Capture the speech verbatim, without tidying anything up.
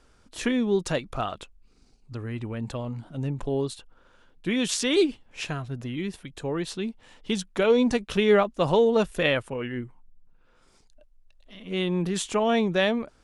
Two will take part, the reader went on, and then paused. Do you see? Shouted the youth victoriously. He's going to clear up the whole affair for you. And he's drawing them